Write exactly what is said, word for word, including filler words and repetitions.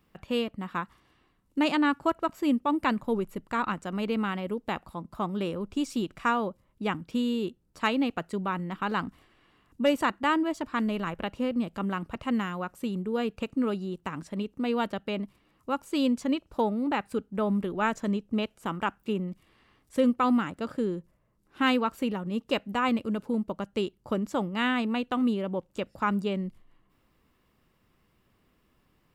ประเทศนะคะในอนาคตวัคซีนป้องกันโควิด สิบเก้า อาจจะไม่ได้มาในรูปแบบของของเหลวที่ฉีดเข้าอย่างที่ใช้ในปัจจุบันนะคะหลังบริษัทด้านเวชภัณฑ์ในหลายประเทศเนี่ยกำลังพัฒนาวัคซีนด้วยเทคโนโลยีต่างชนิดไม่ว่าจะเป็นวัคซีนชนิดผงแบบสุดดมหรือว่าชนิดเม็ดสำหรับกินซึ่งเป้าหมายก็คือให้วัคซีนเหล่านี้เก็บได้ในอุณหภูมิปกติขนส่งง่ายไม่ต้องมีระบบเก็บความเย็น